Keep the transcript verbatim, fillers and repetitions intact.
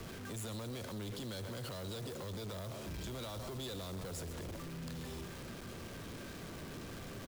इस ज़मन में अमरीकी महकमा खारजा के अहदेदार जुमेरात को भी ऐलान कर सकते हैं।